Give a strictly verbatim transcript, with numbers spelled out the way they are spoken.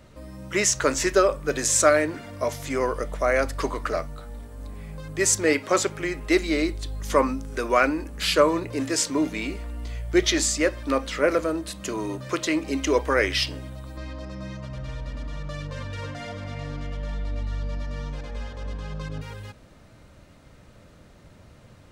Please consider the design of your required cooker clock. This may possibly deviate from the one shown in this movie, which is yet not relevant to putting into operation.